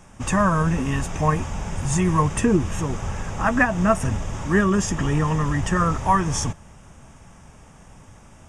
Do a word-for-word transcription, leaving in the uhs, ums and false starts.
Return is zero point zero two, so I've got nothing realistically on the return or the supply.